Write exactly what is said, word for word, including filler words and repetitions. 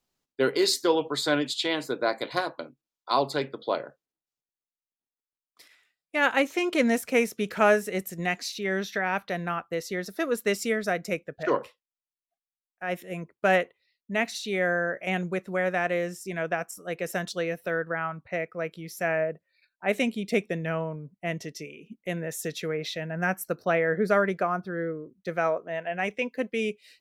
there is still a percentage chance that that could happen. I'll take the player. Yeah, I think in this case, because it's next year's draft and not this year's, if it was this year's, I'd take the pick. Sure. I think, but next year, and with where that is, you know, that's like essentially a third round pick, like you said. I think you take the known entity in this situation, and that's the player who's already gone through development and I think could be